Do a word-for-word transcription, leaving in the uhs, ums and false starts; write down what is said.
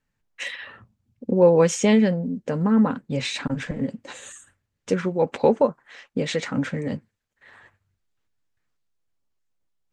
我我先生的妈妈也是长春人，就是我婆婆也是长春人。